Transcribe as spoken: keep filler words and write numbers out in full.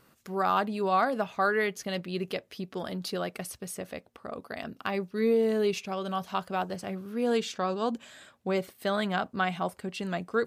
broad you are, the harder it's going to be to get people into like a specific program. I really struggled, and I'll talk about this. I really struggled with filling up my health coaching, my group